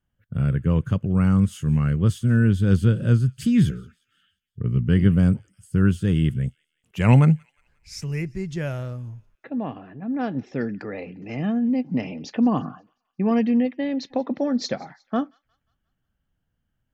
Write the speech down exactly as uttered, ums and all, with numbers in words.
uh, to go a couple rounds for my listeners as a as a teaser for the big event Thursday evening. Gentlemen? Sleepy Joe. Come on, I'm not in third grade, man. Nicknames, come on. You want to do nicknames? Poke a porn star, huh?